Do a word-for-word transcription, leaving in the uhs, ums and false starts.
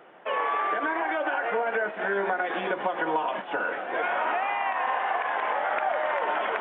And then I go back to my dressing room and I eat a fucking lobster.